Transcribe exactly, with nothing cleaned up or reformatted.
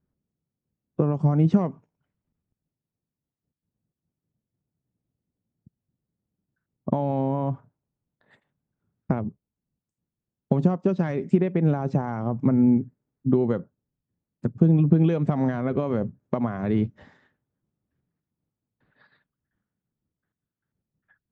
ตัวละครที่ชอบอ๋อครับผมชอบเจ้าชายที่ได้เป็นราชาครับมันดูแบบแต่เพิ่งเพิ่งเริ่มทำงานแล้วก็แบบประหม่าดี